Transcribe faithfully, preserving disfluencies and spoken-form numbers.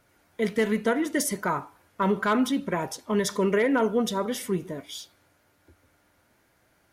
El territori és de secà, amb camps i prats on es conreen alguns arbres fruiters.